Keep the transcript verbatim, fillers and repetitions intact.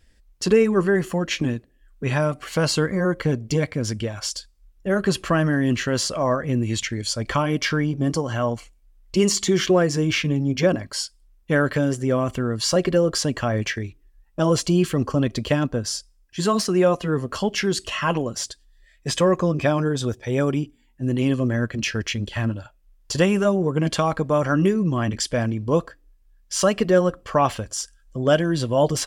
Today, we're very fortunate. We have Professor Erica Dick as a guest. Erica's primary interests are in the history of psychiatry, mental health, deinstitutionalization, and eugenics. Erica is the author of Psychedelic Psychiatry, L S D from Clinic to Campus. She's also the author of A Culture's Catalyst, Historical Encounters with Peyote and the Native American Church in Canada. Today, though, we're going to talk about her new mind-expanding book, Psychedelic Prophets, The Letters of Aldous